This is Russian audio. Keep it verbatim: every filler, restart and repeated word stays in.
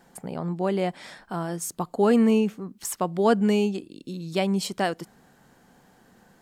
Он более э, спокойный, свободный, и я не считаю...